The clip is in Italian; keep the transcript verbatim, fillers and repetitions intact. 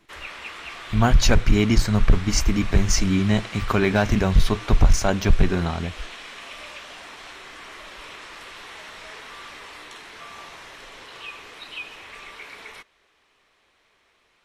I marciapiedi sono provvisti di pensiline e collegati da un sottopassaggio pedonale.